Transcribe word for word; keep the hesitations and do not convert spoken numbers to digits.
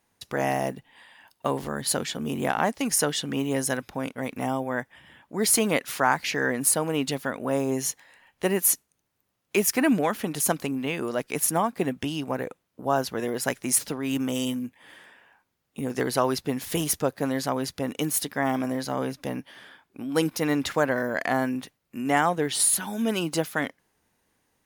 spread over social media. I think social media is at a point right now where we're seeing it fracture in so many different ways that it's it's going to morph into something new. Like, it's not going to be what it was, where there was like these three main, you know, there's always been Facebook, and there's always been Instagram, and there's always been LinkedIn and Twitter, and now there's so many different